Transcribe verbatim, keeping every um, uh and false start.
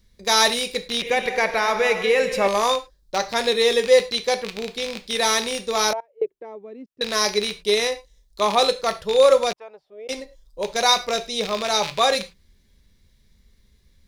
गाड़ीक टिकट कटाबै गेल छलहुँ तखन रेलवे टिकट बुकिंग किरानी द्वारा एकटा वरिष्ठ नागरिक के कहल कठोर वचन सुनि ओकरा प्रति हमरा बड़